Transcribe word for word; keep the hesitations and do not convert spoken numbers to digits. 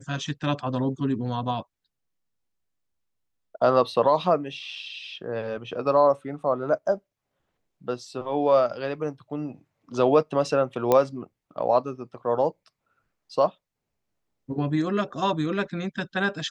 ينفعش التلات عضلات دول يبقوا مع بعض. انا بصراحة مش آه، مش قادر اعرف ينفع ولا لا. بس هو غالبا انت تكون زودت مثلا في الوزن او عدد التكرارات، صح؟ هو بيقول لك اه بيقول لك ان انت التلات